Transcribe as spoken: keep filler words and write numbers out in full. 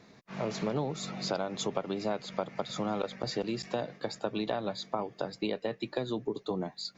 Els menús seran supervisats per personal especialista que establirà les pautes dietètiques oportunes.